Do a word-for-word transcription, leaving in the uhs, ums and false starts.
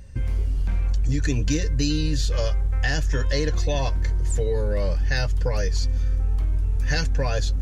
You can get these uh, after eight o'clock for uh, half price. Half price